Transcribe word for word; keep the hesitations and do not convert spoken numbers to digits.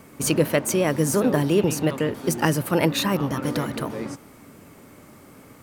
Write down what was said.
Der Verzehr gesunder Lebensmittel ist also von entscheidender Bedeutung.